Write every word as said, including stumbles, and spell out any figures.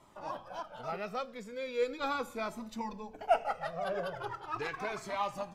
राजा साहब किसी ने ये नहीं कहा सियासत छोड़ दो। देखे सियासत